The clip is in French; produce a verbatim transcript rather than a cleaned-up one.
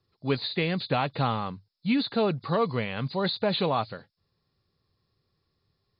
with Stamps dot com. Use code PROGRAM for a special offer.